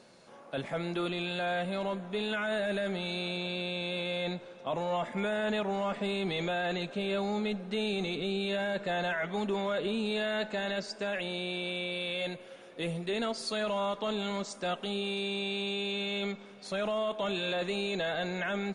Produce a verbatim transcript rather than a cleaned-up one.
الحمد لله رب العالمين الرحمن الرحيم مالك يوم الدين إياك نعبد وإياك نستعين اهدنا الصراط المستقيم صراط الذين أنعمت